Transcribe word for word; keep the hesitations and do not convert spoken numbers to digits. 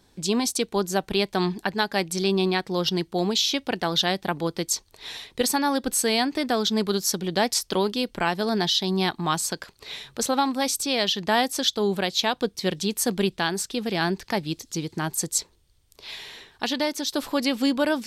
Судимости под запретом, однако отделение неотложной помощи продолжает работать. Персонал и пациенты должны будут соблюдать строгие правила ношения масок. По словам властей, ожидается, что у врача подтвердится британский вариант ковид девятнадцать. Ожидается, что в ходе выборов в